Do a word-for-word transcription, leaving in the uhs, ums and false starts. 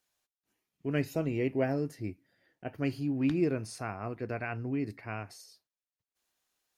Wnaethon ni ei gweld hi, ac mae hi wir yn sâl gyda'r annwyd cas.